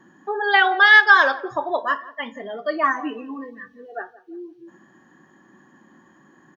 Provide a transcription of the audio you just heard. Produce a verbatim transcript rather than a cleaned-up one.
มันเร็วมากอะแล้วคือเขาก็บอกว่าแต่งเสร็จแล้วเราก็ย้ายไปอยู่ที่นู่นเลยนะก็เลยแบบ